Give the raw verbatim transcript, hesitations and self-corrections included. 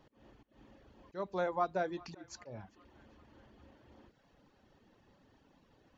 Теплая вода Ветлицкая.